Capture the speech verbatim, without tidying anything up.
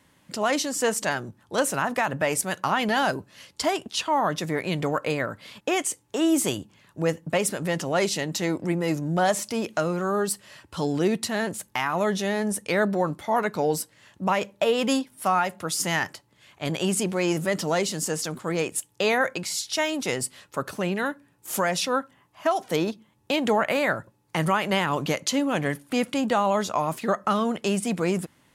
Ventilation system. Listen, I've got a basement. I know. Take charge of your indoor air. It's easy with basement ventilation to remove musty odors, pollutants, allergens, airborne particles by eighty-five percent. An EasyBreathe ventilation system creates air exchanges for cleaner, fresher, healthy indoor air. And right now, get two hundred fifty dollars off your own EasyBreathe